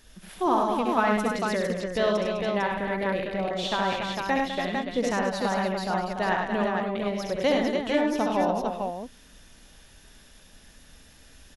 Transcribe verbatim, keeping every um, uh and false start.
Fall, he finds he deserts his building, and after a great deal of shy inspection, to satisfy himself that no one is within, drills a hole.